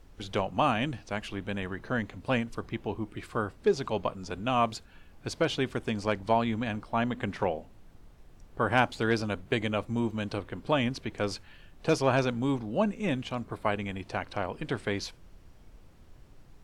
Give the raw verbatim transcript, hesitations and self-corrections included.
don't mind. It's actually been a recurring complaint for people who prefer physical buttons and knobs, especially for things like volume and climate control. Perhaps there isn't a big enough movement of complaints because Tesla hasn't moved one inch on providing any tactile interface